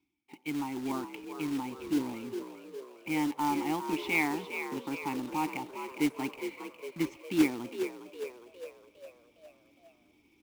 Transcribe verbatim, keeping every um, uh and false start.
in my work, in my healing. And um, I also share, for the first time on the podcast, this, like, this fear, like,